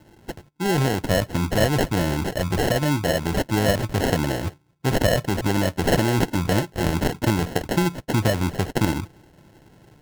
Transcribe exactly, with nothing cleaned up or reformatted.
You will hear a test from various forms of the seven verbs related to seminars. This test was given at the Seminars event in September fifteenth, two thousand fifteen.